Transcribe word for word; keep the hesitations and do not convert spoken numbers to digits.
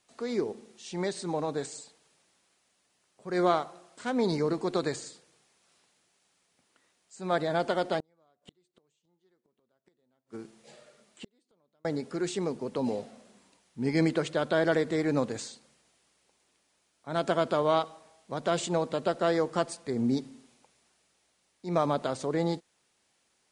救いを示すものです。これは神によることです。つまりあなた方にはキリストを信じることだけでなく、キリストのために苦しむことも恵みとして与えられているのです。あなた方は私の戦いをかつて見、今またそれに